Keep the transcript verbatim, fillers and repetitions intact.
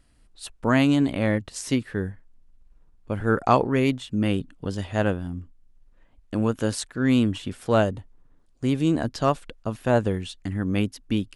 sprang in air to seek her, but her outraged mate was ahead of him, and with a scream she fled, leaving a tuft of feathers in her mate's beak.